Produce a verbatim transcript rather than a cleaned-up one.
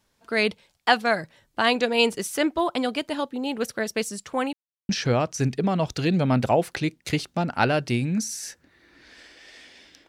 upgrade ever. Buying domains is simple and you'll get the help you need with Squarespace's twenty Shirts sind immer noch drin. Wenn man draufklickt, kriegt man allerdings